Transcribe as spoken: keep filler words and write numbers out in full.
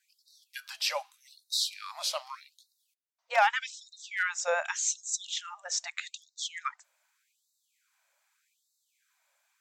the joke is, you know, unless I'm right. Yeah, I never thought of you as a, a sensationalistic dancer like